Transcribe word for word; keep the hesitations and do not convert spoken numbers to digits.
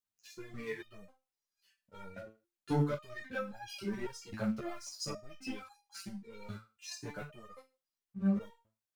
что имею в виду. То, который прям, знаешь, резкий контраст в событиях, в числе которых